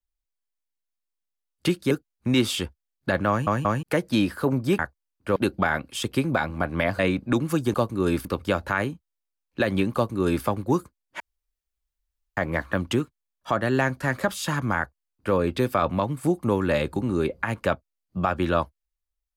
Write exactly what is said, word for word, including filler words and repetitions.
Triết gia Nietzsche đã nói, nói, nói cái gì không giết rồi được bạn sẽ khiến bạn mạnh mẽ. Đây đúng với những con người tộc Do Thái, là những con người phong quốc. Hàng ngàn năm trước, họ đã lang thang khắp sa mạc rồi rơi vào móng vuốt nô lệ của người Ai Cập, Babylon.